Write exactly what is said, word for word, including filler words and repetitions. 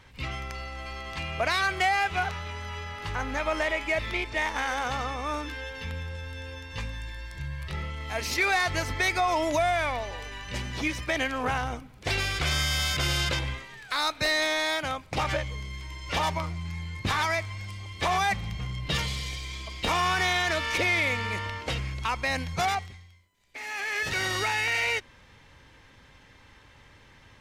But I'll never, I'll never let it get me down. As sure as this big old world keeps spinning around, I've been a puppet, pauper, pirate, poet, a pawn and a king. I've been up in the rain.